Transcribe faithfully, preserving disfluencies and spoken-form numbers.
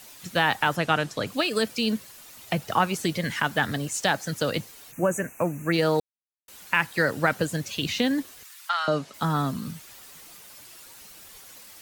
that as I got into like weightlifting, I obviously didn't have that many steps. And so it wasn't a real accurate representation of, um,